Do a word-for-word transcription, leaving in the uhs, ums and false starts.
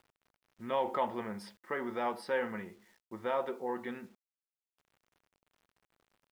No compliments. Pray without ceremony, without the organ